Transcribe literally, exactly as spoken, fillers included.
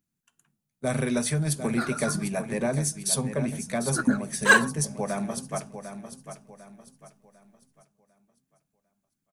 Las relaciones políticas bilaterales son calificadas como excelentes por ambas partes.